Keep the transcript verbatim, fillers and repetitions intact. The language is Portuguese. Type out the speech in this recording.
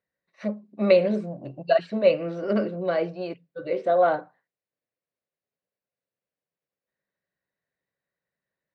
Menos gasto menos, mais dinheiro pra gastar lá.